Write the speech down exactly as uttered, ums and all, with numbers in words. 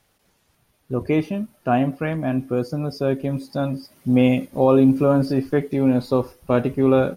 Location, time frame, and personal circumstance may all influence the effectiveness of a particular